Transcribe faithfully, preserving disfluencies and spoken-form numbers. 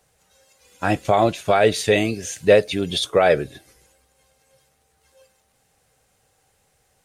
I found five things that you described.